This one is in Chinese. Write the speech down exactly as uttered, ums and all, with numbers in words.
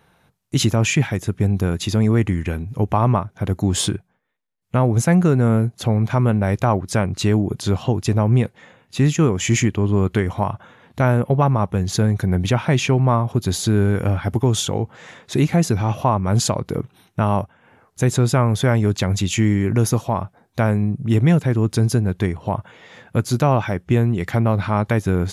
一起到血海这边的其中一位旅人奥巴马他的故事。那我们三个呢，从他们来大武站接我之后见到面，其实就有许许多多的对话，但奥巴马本身可能比较害羞吗，或者是呃还不够熟，所以一开始他话蛮少的。那在车上虽然有讲几句垃圾话，但也没有太多真正的对话。而直到了海边，也看到他带着